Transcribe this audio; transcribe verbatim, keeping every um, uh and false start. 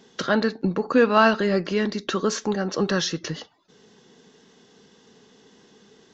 strandeten Buckelwal reagieren die Touristen ganz unterschiedlich.